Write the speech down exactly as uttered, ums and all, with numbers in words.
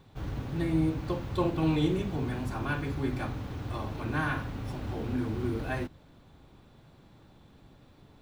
ในตรงตรงตรงนี้นี่ผมยังสามารถไปคุยกับหัวหน้าของผมหรือหรือไอ